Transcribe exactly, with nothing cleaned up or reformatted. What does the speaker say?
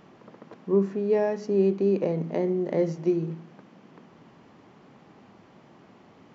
Rufiyaa C A D and N Z D